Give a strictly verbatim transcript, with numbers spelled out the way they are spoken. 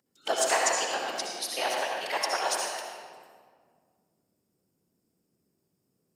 dels grans equipaments industrials planificats per l'Estat.